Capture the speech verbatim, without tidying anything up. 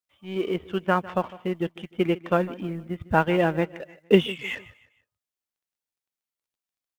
Puis est soudain forcé de quitter l'école, il disparaît avec Eju.